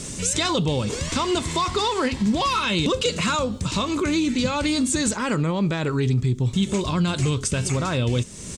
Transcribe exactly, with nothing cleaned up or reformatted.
Skeleboy, come the fuck over here. Why? Look at how hungry the audience is. I don't know, I'm bad at reading people. People are not books, that's what I always...